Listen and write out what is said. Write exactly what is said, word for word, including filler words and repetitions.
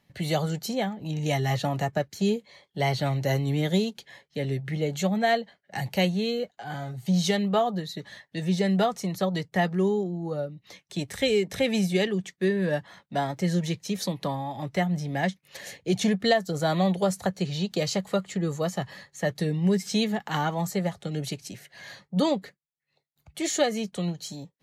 plusieurs outils. Hein. Il y a l'agenda papier, l'agenda numérique, il y a le bullet journal, un cahier, un vision board. Le vision board, c'est une sorte de tableau où, euh, qui est très très visuel, où tu peux, euh, ben, tes objectifs sont en, en termes d'image, et tu le places dans un endroit stratégique, et à chaque fois que tu le vois, ça, ça te motive à avancer vers ton objectif. Donc, tu choisis ton outil